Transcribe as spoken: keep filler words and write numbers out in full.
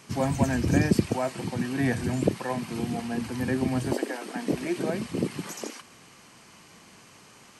pueden poner tres, cuatro colibríes de un pronto, de un momento. Miren cómo ese se queda tranquilito ahí.